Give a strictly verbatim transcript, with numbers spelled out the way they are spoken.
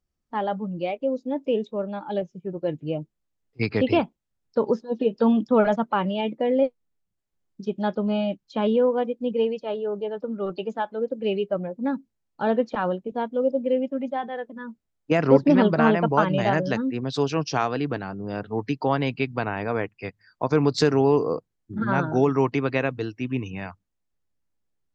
मसाला भुन गया है कि उसने तेल छोड़ना अलग से शुरू कर दिया है। ठीक है ठीक है। ठीक। तो उसमें फिर तुम थोड़ा सा पानी ऐड कर ले, जितना तुम्हें चाहिए होगा, जितनी ग्रेवी चाहिए होगी। अगर तुम रोटी के साथ लोगे तो ग्रेवी कम रखना, और अगर चावल के साथ लोगे तो ग्रेवी थोड़ी ज्यादा रखना। यार तो रोटी उसमें ना हल्का बनाने हल्का में बहुत पानी मेहनत डालना। लगती है, मैं सोच रहा हूँ चावल ही बना लूं यार, रोटी कौन एक एक बनाएगा बैठ के। और फिर मुझसे रो ना हाँ, गोल रोटी वगैरह बिलती भी नहीं है।